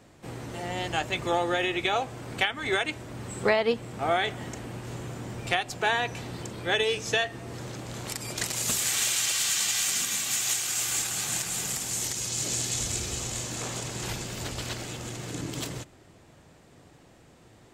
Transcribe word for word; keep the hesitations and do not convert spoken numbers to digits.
And I think we're all ready to go. Camera, you ready? Ready. All right. Cat's back. Ready, set.